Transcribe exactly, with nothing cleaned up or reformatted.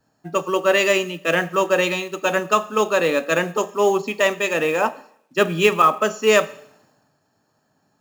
तो फ्लो करेगा ही नहीं, करंट फ्लो करेगा ही नहीं, तो करंट कब फ्लो करेगा? करंट तो फ्लो उसी टाइम पे करेगा जब ये वापस से